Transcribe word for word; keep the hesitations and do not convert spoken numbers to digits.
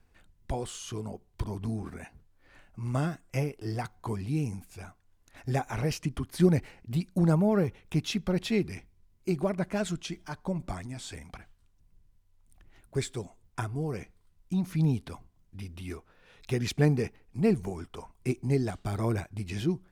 possono produrre, ma è l'accoglienza, la restituzione di un amore che ci precede e guarda caso ci accompagna sempre. Questo amore infinito di Dio che risplende nel volto e nella parola di Gesù